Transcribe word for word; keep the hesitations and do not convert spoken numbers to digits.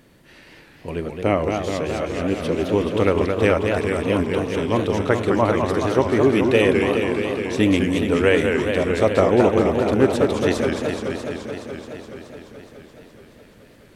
olivat pääosissa ja, ja nyt se oli tuotu todella teatteriin Lontoossa. Lontoossa kaikki on mahdollista. Se sopii hyvin teemaan Singing in the Rain. Täällä sataa ulkona, mutta nyt saatu sisällä.